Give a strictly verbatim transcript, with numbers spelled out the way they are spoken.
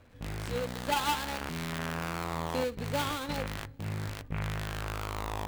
Super Sonic, Super Sonic.